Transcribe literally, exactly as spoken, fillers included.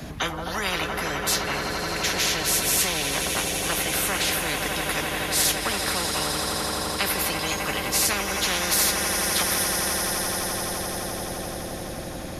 a really good, nutritious thing, lovely fresh food that you can sprinkle on everything you put in sandwiches,